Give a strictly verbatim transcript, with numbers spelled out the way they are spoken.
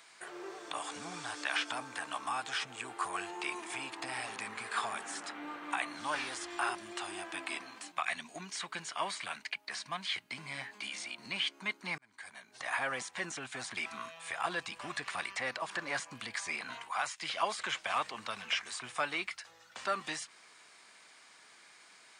Doch nun hat der Stamm der nomadischen Yukol den Weg der Heldin gekreuzt. Ein neues Abenteuer beginnt. Bei einem Umzug ins Ausland gibt es manche Dinge, die sie nicht mitnehmen können. Der Harrys Pinsel fürs Leben. Für alle, die gute Qualität auf den ersten Blick sehen. Du hast dich ausgesperrt und deinen Schlüssel verlegt? Dann bist